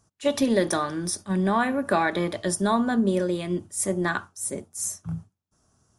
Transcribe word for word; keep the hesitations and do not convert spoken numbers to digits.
Tritylodons are now regarded as non-mammalian synapsids.